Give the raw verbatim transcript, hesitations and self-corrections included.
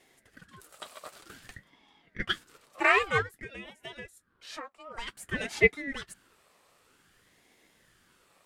Try those colors, shaking lips, color shaking lips.